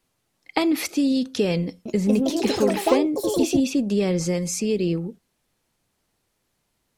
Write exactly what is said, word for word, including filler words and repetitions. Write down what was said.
Anfet-iyi kan, d nekk i iḥulfan i tyita i d-yerzan s iri-w.